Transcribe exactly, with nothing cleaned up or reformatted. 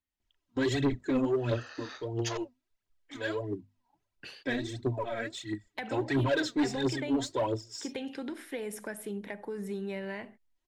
manjericão, é pão, né, pé de tomate. É então tem várias que, coisinhas é gostosas. Que tem tudo fresco, assim, pra cozinha, né?